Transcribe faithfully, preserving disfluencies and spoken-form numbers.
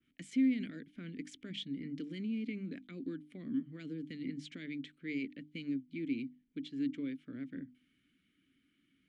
Assyrian art found expression in delineating the outward form rather than in striving to create a thing of beauty, which is a joy forever.